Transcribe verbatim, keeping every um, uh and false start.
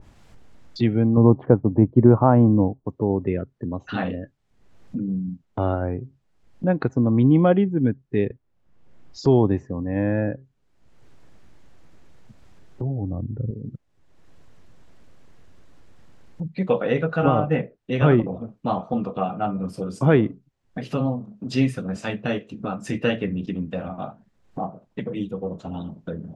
自分のどっちかというとできる範囲のことでやってますはい。ね。うん。はい。なんかそのミニマリズムって、そうですよね。どうなんだろ結構映画かうな。まらで、映あ、画はい、とかも、まあ本とか何でもそうですけど、はい。まあ人の人生のね、再体験、まあ追体験できるみたいなのが、まあ結構いいところかな、というの